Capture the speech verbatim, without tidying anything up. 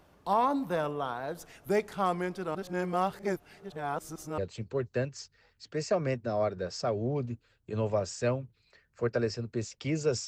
on their lives, they come into the importantes, especialmente na hora da saúde, inovação, fortalecendo pesquisas